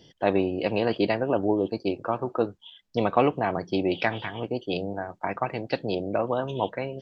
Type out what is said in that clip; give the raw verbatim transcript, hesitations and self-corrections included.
Tại vì em nghĩ là chị đang rất là vui về cái chuyện có thú cưng, nhưng mà có lúc nào mà chị bị căng thẳng về cái chuyện là phải có thêm trách nhiệm đối với một cái